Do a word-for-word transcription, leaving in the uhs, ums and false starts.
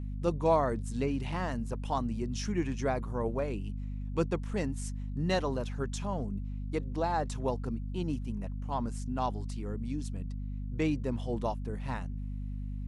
The guards laid hands upon the intruder to drag her away, but the prince nettled at her tone, yet glad to welcome anything that promised novelty or amusement, bade them hold off their hand.